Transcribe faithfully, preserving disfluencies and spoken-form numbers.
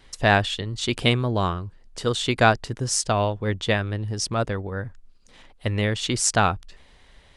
fashion she came along, till she got to the stall where Jem and his mother were, and there she stopped.